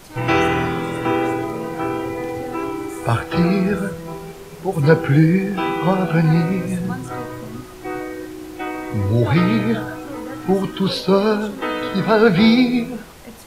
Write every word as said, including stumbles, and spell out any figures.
Partir pour ne plus revenir, mourir pour tous ceux qui veulent vivre.